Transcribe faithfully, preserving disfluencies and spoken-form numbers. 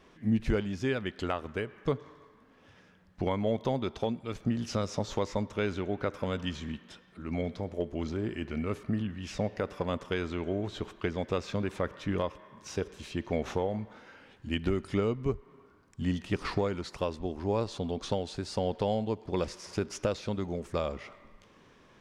mutualisé avec l'ARDEP pour un montant de trente-neuf mille cinq cent soixante-treize euros quatre-vingt-dix-huit. Le montant proposé est de neuf mille huit cent quatre-vingt-treize euros sur présentation des factures certifiées conformes. Les deux clubs, l'Île-Kirchois et le Strasbourgeois, sont donc censés s'entendre pour la, cette station de gonflage.